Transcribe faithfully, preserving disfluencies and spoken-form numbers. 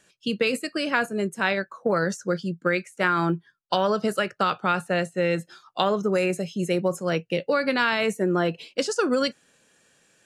He basically has an entire course where he breaks down all of his like thought processes, all of the ways that he's able to like get organized. And like, it's just a really